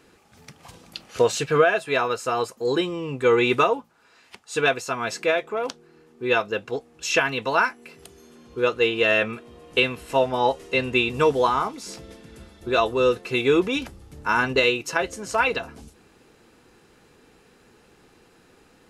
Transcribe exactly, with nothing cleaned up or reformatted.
For super rares, we have ourselves Lingaribo, Super Heavy Samurai Scarecrow. We have the bl shiny black. We got the um, informal in the Noble Arms. We got a World Kyuubi and a Titan Cider.